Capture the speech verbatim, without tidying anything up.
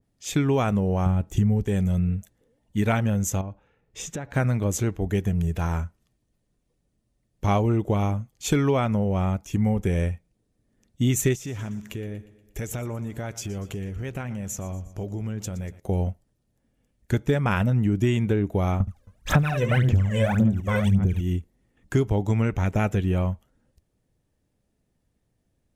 실루아노와 디모데는 일하면서 시작하는 것을 보게 됩니다. 바울과 실루아노와 디모데, 이 셋이 함께 데살로니가 지역의 회당에서 복음을 전했고, 그때 많은 유대인들과 하나님을 경외하는 이방인들이 그 복음을 받아들여